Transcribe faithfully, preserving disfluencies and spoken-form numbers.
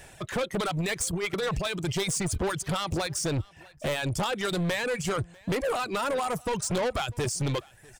Cook coming up next week. They're going to play with the J C Sports Complex. And, and Todd, you're the manager. Maybe not, not a lot of folks know about this in the